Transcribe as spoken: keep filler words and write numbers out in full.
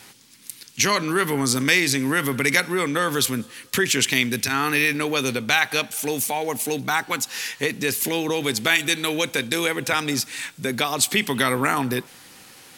Jordan River was an amazing river, but it got real nervous when preachers came to town. They didn't know whether to back up, flow forward, flow backwards. It just flowed over its bank, didn't know what to do every time these the God's people got around it.